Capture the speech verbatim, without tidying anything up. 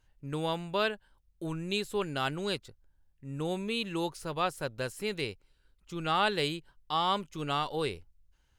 नवंबर उन्नी सौ नानुएं च, नौमीं लोकसभा सदस्यें दे चुनांऽ लेई आम चुनांऽ होए।